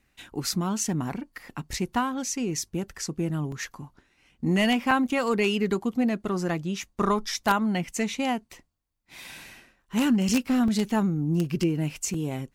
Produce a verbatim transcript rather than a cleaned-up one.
Usmál se Mark a přitáhl si ji zpět k sobě na lůžko. Nenechám tě odejít, dokud mi neprozradíš, proč tam nechceš jet. A já neříkám, že tam nikdy nechci jet.